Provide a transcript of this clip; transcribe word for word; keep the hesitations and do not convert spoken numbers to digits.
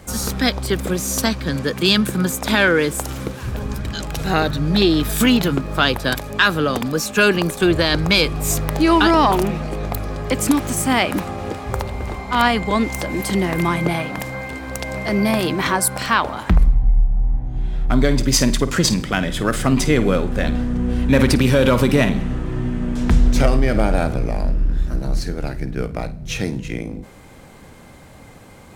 Suspected for a second that the infamous terrorist, pardon me, freedom fighter, Avalon, was strolling through their midst. You're I... wrong. It's not the same. I want them to know my name. A name has power. I'm going to be sent to a prison planet or a frontier world then, never to be heard of again. Tell me about Avalon, and I'll see what I can do about changing